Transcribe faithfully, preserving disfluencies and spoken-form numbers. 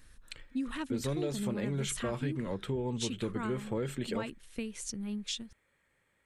Besonders von englischsprachigen Autoren wurde der Begriff häufig auf